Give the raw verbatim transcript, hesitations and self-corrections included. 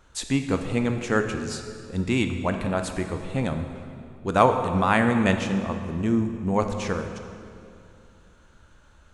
Speak of Hingham churches. Indeed, one cannot speak of Hingham without admiring mention of the new North Church.